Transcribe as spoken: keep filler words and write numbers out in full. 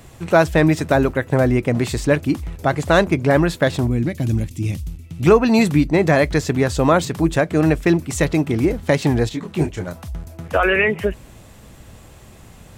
Class family से ताल्लुक रखने वाली एक एम्बिशियस लड़की पाकिस्तान के ग्लैमरस फैशन वर्ल्ड में कदम रखती है। ग्लोबल न्यूज बीट ने डायरेक्टर सबिया सोमार से पूछा कि उन्होंने फिल्म की सेटिंग के लिए फैशन इंडस्ट्री को क्यों चुना। टॉलरेंस